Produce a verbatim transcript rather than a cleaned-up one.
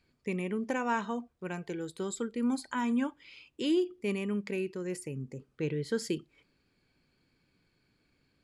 tener un trabajo durante los dos últimos años y tener un crédito decente. Pero eso sí,